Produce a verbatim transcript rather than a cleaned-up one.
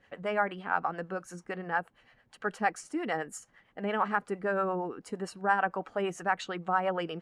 they already have on the books is good enough to protect students, and they don't have to go to this radical place of actually violating